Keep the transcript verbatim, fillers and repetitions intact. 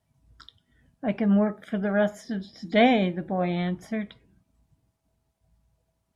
"I can work for the rest of today," the boy answered.